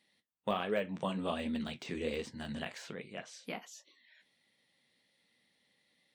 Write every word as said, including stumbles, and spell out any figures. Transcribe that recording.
Well, I read one volume in like two days and then the next three, yes. Yes.